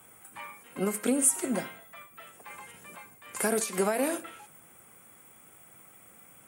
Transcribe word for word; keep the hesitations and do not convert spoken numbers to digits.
Ну, в принципе, да. Короче говоря,